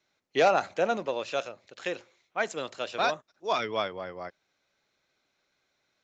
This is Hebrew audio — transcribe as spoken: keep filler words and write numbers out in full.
יאללה, תן לנו בראש, שחר, תתחיל. מה עצבן אותך השבוע? וואי, וואי, וואי, וואי.